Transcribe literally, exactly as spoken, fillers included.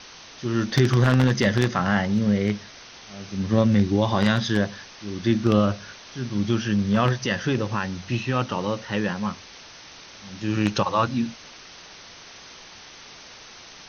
就是推出他那个减税法案，因为呃怎么说，美国好像是有这个制度，就是你要是减税的话，你必须要找到财源嘛，嗯，就是找到一。